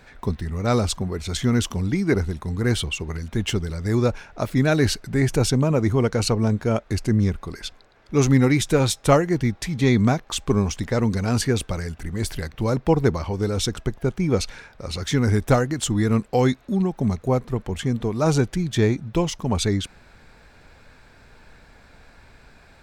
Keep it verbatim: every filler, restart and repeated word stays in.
Continuará las conversaciones con líderes del Congreso sobre el techo de la deuda a finales de esta semana, dijo la Casa Blanca este miércoles. Los minoristas Target y T J Maxx pronosticaron ganancias para el trimestre actual por debajo de las expectativas. Las acciones de Target subieron hoy uno coma cuatro por ciento, las de T J dos coma seis por ciento.